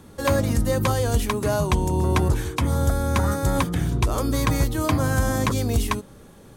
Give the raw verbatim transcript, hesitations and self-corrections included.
Ladies, they for your sugar, oh. Mm, come baby, Juma, give me sugar.